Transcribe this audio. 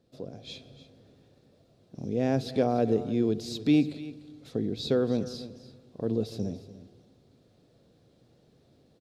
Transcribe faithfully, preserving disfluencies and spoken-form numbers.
flesh. And we ask, God, that you would speak, for your servants are listening.